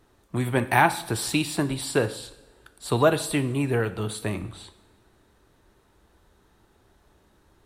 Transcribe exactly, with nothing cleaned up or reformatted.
We've been asked to cease and desist, so let us do neither of those things.